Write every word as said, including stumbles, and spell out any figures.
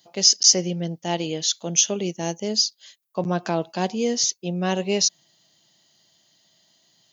roques sedimentàries consolidades com a calcàries i margues.